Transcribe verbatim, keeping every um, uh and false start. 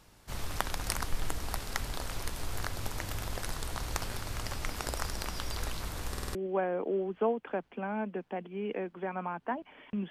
Aux autres plans de palier euh, gouvernemental. Nous